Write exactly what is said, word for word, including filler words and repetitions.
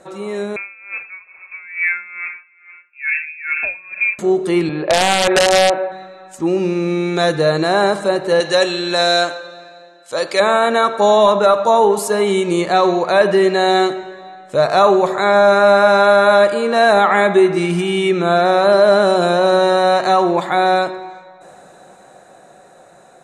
الأفق الأعلى ثم دنا فتدلى فكان قاب قوسين أو أدنى فأوحى إلى عبده ما أوحى